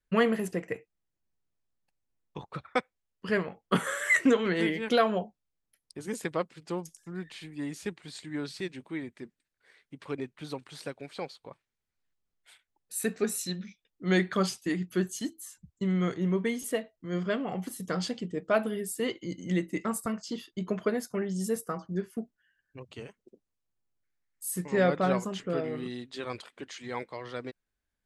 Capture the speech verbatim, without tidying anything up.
moins ils me respectaient. Pourquoi? Vraiment. Non, mais C'est-à-dire, clairement. est-ce que c'est pas plutôt plus tu vieillissais, plus lui aussi, et du coup, il était, il prenait de plus en plus la confiance, quoi. C'est possible. Mais quand j'étais petite, il me, il m'obéissait. Mais vraiment, en plus, c'était un chat qui n'était pas dressé. Il, il était instinctif. Il comprenait ce qu'on lui disait. C'était un truc de fou. Ok. C'était, En euh, mode, par genre, tu exemple, peux euh, lui dire un truc que tu lui as encore jamais.